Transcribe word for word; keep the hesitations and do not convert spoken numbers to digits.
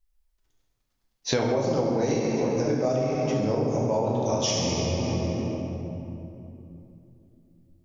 There wasn't a way for everybody to know about Alchemy.